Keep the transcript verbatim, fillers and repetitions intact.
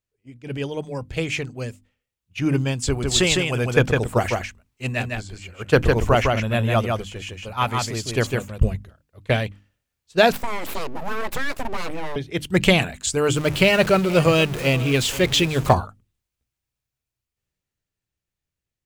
you're going to be a little more patient with Judah Mintz, it would seem, with a with typical, typical freshman, freshman in that, in that position, position, or typical, typical freshman, freshman in any, any other position. But obviously, obviously it's different at point guard, okay? So that's fine. But what we're talking about here is it's mechanics. There is a mechanic under the hood, and he is fixing your car.